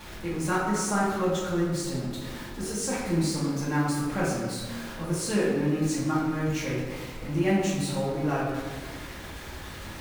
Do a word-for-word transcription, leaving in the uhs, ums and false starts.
It was at this psychological instant that a second summons announced the presence of a certain Anita McMurtry in the entrance hall below.